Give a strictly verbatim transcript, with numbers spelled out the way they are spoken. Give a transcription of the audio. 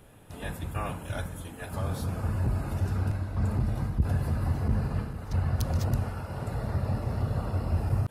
Il y a c'est quand même, c'est bien comme ça.